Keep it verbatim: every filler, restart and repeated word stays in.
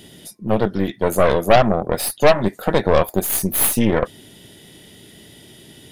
Notably, the Dalai Lama was strongly critical of this sincere